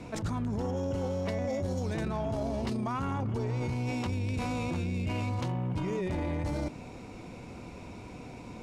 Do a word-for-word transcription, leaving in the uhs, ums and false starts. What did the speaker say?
I'd come rolling on my way.